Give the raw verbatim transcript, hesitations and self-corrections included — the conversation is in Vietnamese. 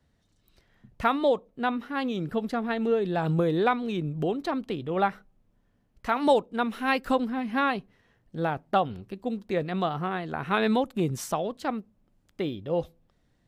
Tháng một năm hai nghìn không trăm hai mươi là mười lăm nghìn bốn trăm tỷ đô la. Tháng một năm hai nghìn không trăm hai mươi hai là tổng cái cung tiền M hai là hai mươi mốt nghìn sáu trăm tỷ đô.